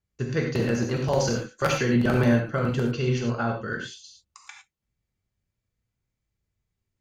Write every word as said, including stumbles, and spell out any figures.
depicted as an impulsive, frustrated young man prone to occasional outbursts.